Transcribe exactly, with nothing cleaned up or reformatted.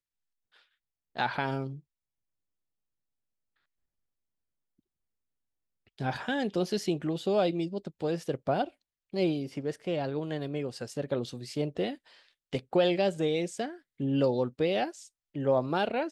Ajá, ajá, entonces incluso ahí mismo te puedes trepar y si ves que algún enemigo se acerca lo suficiente, te cuelgas de esa, lo golpeas, lo amarras